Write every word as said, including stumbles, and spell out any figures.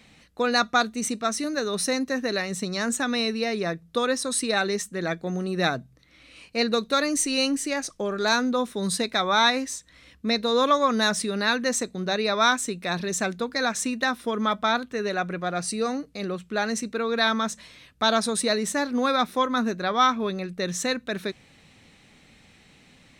con la participación de docentes de la enseñanza media y actores sociales de la comunidad. El doctor en ciencias Orlando Fonseca Báez, metodólogo nacional de secundaria básica, resaltó que la cita forma parte de la preparación en los planes y programas para socializar nuevas formas de trabajo en el tercer perfeccionamiento.